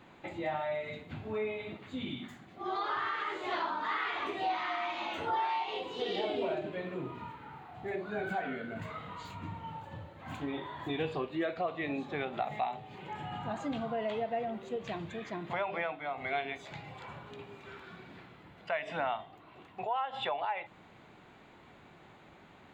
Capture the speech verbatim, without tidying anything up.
食的花枝。我上爱吃的花枝。你要过来这边录，因为真的太远了。你你的手机要靠近这个喇叭。老师，你会不会来？要不要用就讲就讲？不用不用不用，没关系。再一次啊，我上爱。